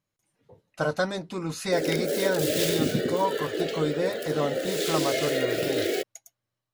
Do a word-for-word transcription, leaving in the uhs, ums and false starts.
Tratamendu luzeak egitea antibiotiko, kortikoide edo anti-inflamatorioekin.